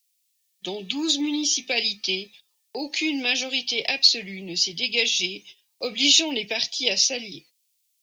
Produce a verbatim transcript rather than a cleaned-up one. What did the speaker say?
Dans douze municipalités, aucune majorité absolue ne s'est dégagée, obligeant les partis à s'allier.